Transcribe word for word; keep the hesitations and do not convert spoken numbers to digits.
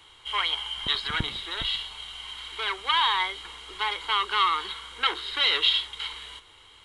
for you. Is there any fish? There was, but it's all gone. No fish?